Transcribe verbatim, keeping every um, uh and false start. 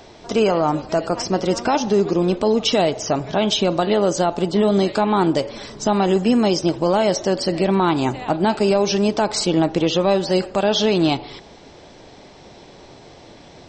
Трела, так как смотреть каждую игру не получается. Раньше я болела за определенные команды. Самая любимая из них была и остается Германия. Однако я уже не так сильно переживаю за их поражение.